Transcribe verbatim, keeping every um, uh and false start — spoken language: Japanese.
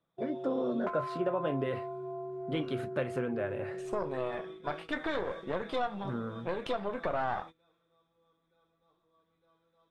意外となんか不思議な場面で元気振ったりするんだよね。そうね。まあ結局やる気はも、うん、やる気は盛るから